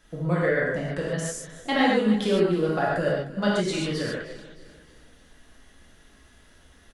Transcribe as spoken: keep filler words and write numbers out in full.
Murder, thank goodness. And I wouldn't kill you if I could, much as you deserve.